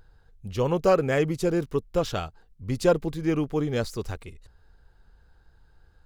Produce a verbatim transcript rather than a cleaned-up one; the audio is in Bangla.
জনতার ন্যায়বিচারের প্রত্যাশা বিচারপতিদের উপরই ন্যস্ত থাকে